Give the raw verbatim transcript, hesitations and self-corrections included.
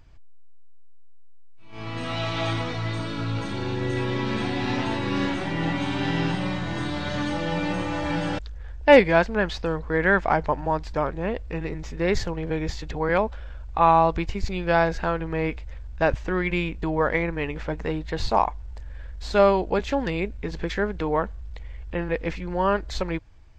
Hey guys, my name is Throne Creator of i bump mods dot net, and in today's Sony Vegas tutorial, I'll be teaching you guys how to make that three D door animating effect that you just saw. So what you'll need is a picture of a door, and if you want somebody